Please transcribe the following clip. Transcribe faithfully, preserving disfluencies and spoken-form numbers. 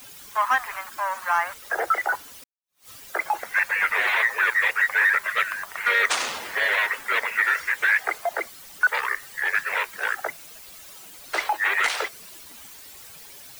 four hundred four right.